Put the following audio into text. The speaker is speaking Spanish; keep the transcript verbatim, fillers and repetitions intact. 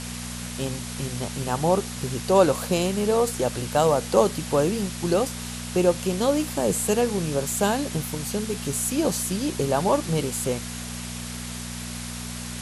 en, en, en amor desde todos los géneros y aplicado a todo tipo de vínculos, pero que no deja de ser algo universal en función de que sí o sí el amor merece